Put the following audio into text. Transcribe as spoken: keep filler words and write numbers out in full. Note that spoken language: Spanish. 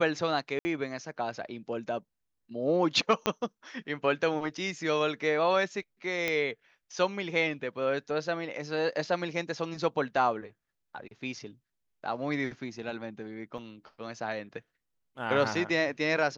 personas que viven en esa casa importa mucho, importa muchísimo, porque vamos a decir que son mil gente, pero toda esa mil, esa, esa mil gente son insoportables. Está difícil, está muy difícil realmente vivir con, con esa gente. Pero Ajá. sí, tiene, tiene razón.